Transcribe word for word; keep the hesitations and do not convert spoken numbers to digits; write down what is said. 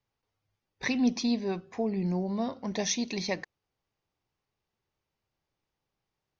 Primitive Polynome unterschiedlicher